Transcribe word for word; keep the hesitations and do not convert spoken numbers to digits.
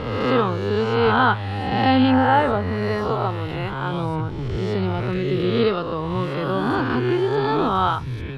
ろんまあタイミングがあれば全然とかもねあの一緒にまとめてできればと思うけど、まあ確実なのは